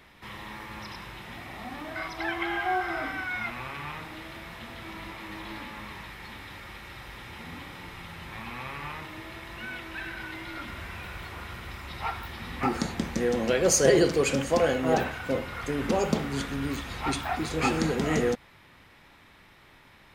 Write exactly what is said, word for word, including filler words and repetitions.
Eu arregacei, ele estou sempre fora, ah. Tenho quatro, diz que diz, isto, isto não chama nem eu.